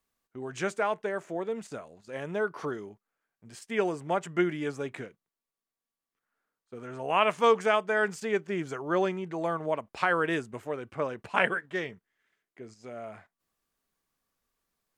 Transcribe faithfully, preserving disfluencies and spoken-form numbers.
who were just out there for themselves and their crew and to steal as much booty as they could. So there's a lot of folks out there in Sea of Thieves that really need to learn what a pirate is before they play a pirate game. Because uh,